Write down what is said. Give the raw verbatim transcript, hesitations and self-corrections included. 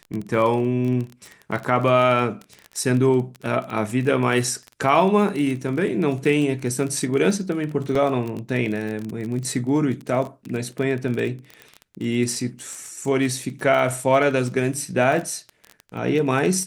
Então, acaba sendo a, a vida mais calma e também não tem a questão de segurança, também em Portugal não, não tem, né? É muito seguro e tal, na Espanha também. E se fores ficar fora das grandes cidades, aí é mais